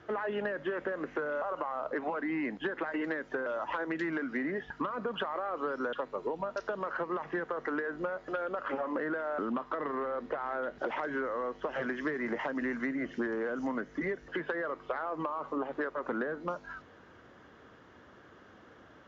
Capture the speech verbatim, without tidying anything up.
العينات جات امس اربعه ايفواريين، جات العينات حاملين للفيروس، ما عندهمش اعراض الخاصه هما، تم اخذ الاحتياطات اللازمه، نقلهم الى المقر نتاع الحجر الصحي الاجباري لحاملي الفيروس بالمنستير في سياره اسعاف مع اخذ الاحتياطات اللازمه.